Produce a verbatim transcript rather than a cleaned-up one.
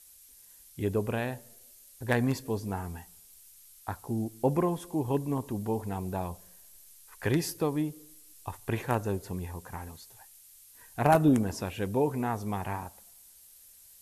Je dobré, ak aj my spoznáme, akú obrovskú hodnotu Boh nám dal v Kristovi a v prichádzajúcom jeho kráľovstve. Radujme sa, že Boh nás má rád.